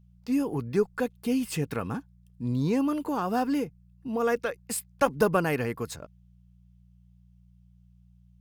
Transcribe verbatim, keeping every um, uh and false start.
त्यो उद्योगका केही क्षेत्रमा नियमनको अभावले मलाई त स्तब्ध बनाइरहेको छ।